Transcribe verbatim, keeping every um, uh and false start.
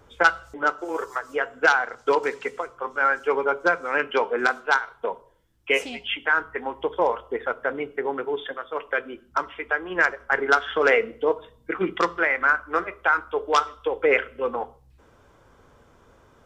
sa una forma di azzardo, perché poi il problema del gioco d'azzardo non è il gioco, è l'azzardo, che sì. è eccitante, molto forte, esattamente come fosse una sorta di anfetamina a rilascio lento, per cui il problema non è tanto quanto perdono,